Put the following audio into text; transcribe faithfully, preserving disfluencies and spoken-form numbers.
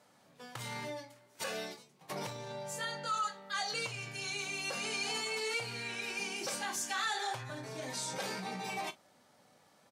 Σαν τον αλήτη στα σκαλοπάτια σου.